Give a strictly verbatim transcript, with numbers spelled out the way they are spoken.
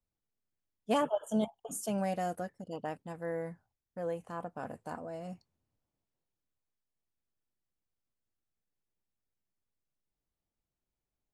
Yeah, that's an interesting way to look at it. I've never really thought about it that way.